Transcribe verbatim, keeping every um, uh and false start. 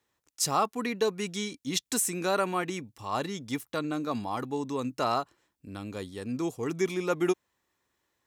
ಛಾಪುಡಿ ಡಬ್ಬಿಗಿ ಇಷ್ಟ್ ಸಿಂಗಾರ ಮಾಡಿ ಭಾರೀ ಗಿಫ್ಟ್ ಅನ್ನಂಗ ಮಾಡ್ಬೌದು ಅಂತ ನಂಗ ಯಂದೂ ಹೊಳದಿರ್ಲಿಲ್ಲ ಬಿಡು.